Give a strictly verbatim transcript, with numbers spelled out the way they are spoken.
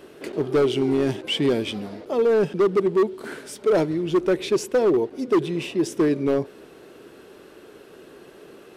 obdarzył mnie przyjaźnią. Ale dobry Bóg sprawił, że tak się stało i do dziś jest to jedno